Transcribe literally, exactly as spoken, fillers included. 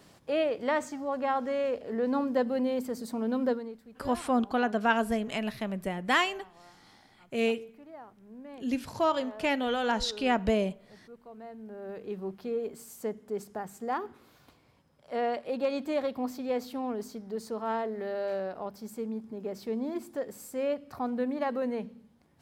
Et là, si vous regardez le nombre d'abonnés, ça ce sont le nombre d'abonnés Twitter. מיקרופון, כל הדבר הזה, אם אין לכם את זה עדיין. לבחור אם כן או לא להשקיע ב... On peut quand même évoquer cet espace-là. Euh, égalité et réconciliation, le site de Soral, euh, antisémite négationniste, c'est trente-deux mille abonnés.